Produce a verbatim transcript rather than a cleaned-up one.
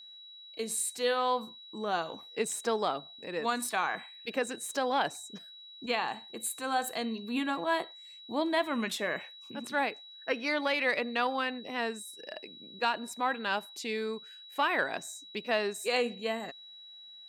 is still low. It's still low. It is. One star. Because it's still us. Yeah, it's still us. And you know what? We'll never mature. That's right. A year later, and no one has gotten smart enough to fire us because... Yeah, yeah.